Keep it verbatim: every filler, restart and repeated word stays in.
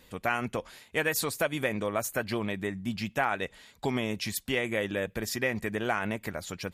tanto e adesso sta vivendo la stagione del digitale, come ci spiega il presidente dell'A N E C, l'associazione